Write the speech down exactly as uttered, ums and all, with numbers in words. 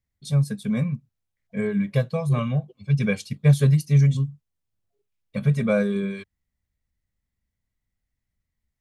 Tiens, cette semaine, euh, le quatorze normalement, en fait, eh ben, j'étais persuadé que c'était jeudi. Et en fait, eh ben, euh,